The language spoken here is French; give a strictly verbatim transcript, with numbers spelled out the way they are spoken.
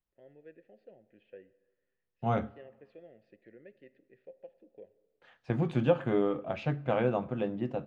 Un mauvais défenseur en plus, Shai. C'est ça Ouais. qui est impressionnant, c'est que le mec est, tout- est fort partout, quoi. C'est fou de se dire que à chaque période un peu de la N B A, t'as